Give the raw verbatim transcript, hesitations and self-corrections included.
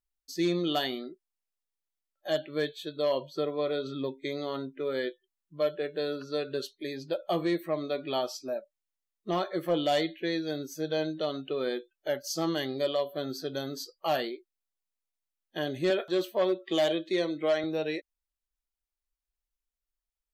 seam line at which the observer is looking onto it, but it is uh, displaced away from the glass slab. Now if a light ray is incident onto it at some angle of incidence I, and here just for clarity I am drawing the ray.